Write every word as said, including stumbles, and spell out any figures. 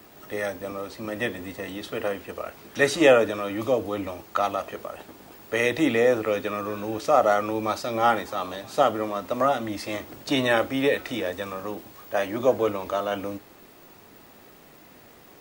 They are general Simajet, the Israel Pipa. Let's hear General Yugo Wellon, Kala Pipa. Betty Les, General No Sara, no Masangani Same, Sabroma, Tamara Missing, Gina Bida Tia, General, that Yugo Wellon, Kala Lun.